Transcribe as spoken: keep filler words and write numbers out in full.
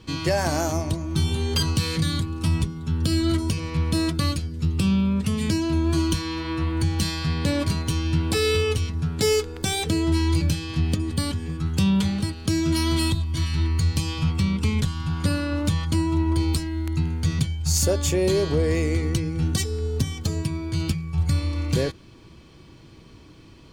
down. Such a way